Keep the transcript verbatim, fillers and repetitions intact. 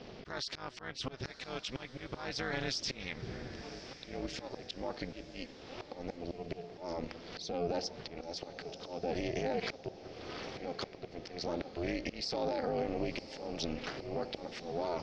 press conference with head coach Mike Neubiser and his team. You know, we felt like Mark could get beat on them a little bit. Um, so that's, you know, that's why Coach called that. He, he had a couple, you know, a couple different things lined up, but he, he saw that earlier in the week in films, and we worked on it for a while.